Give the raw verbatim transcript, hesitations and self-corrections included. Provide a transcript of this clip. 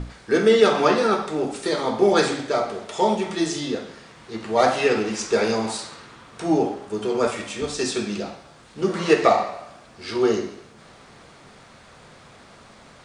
Le meilleur moyen pour faire un bon résultat, pour prendre du plaisir et pour acquérir de l'expérience pour vos tournois futurs, c'est celui-là. N'oubliez pas, jouez